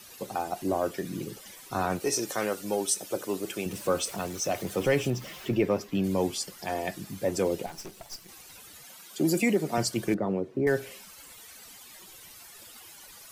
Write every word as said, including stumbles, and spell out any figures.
uh, larger yield. And this is kind of most applicable between the first and the second filtrations to give us the most uh, benzoic acid recipe. So there's a few different acids you could have gone with here.